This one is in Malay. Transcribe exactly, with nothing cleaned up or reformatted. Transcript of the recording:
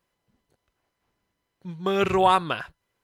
Meruama